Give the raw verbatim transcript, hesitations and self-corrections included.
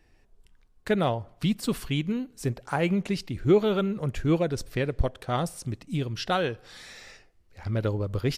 Genau. Wie zufrieden sind eigentlich die Hörerinnen und Hörer des Pferdepodcasts mit ihrem Stall? Wir haben ja darüber berichtet,